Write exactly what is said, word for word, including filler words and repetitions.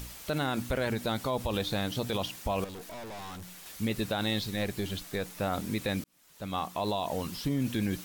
Tänään perehdytään kaupalliseen sotilaspalvelualaan. Mietitään ensin erityisesti, että miten tämä ala on syntynyt